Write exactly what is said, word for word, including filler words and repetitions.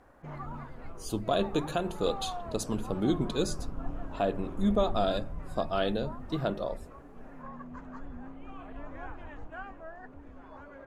Sobald bekannt wird, dass man vermögend ist, halten überall Vereine die Hand auf.